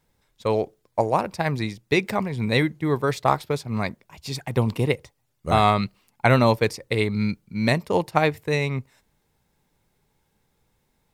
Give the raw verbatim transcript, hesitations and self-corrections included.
So a lot of times these big companies, when they do reverse stock splits, I'm like, I just, I don't get it. Right. Um, I don't know if it's a m- mental type thing.